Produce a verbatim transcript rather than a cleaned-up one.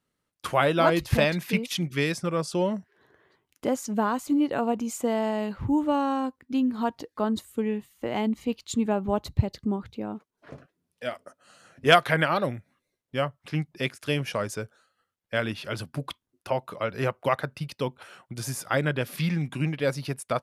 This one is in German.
Twilight-Fanfiction gewesen oder so? Das weiß ich nicht, aber diese Hoover-Ding hat ganz viel Fanfiction über Wattpad gemacht, ja. Ja, ja, keine Ahnung. Ja, klingt extrem scheiße. Ehrlich, also BookTok, Alter, ich habe gar kein TikTok und das ist einer der vielen Gründe, der sich jetzt dazu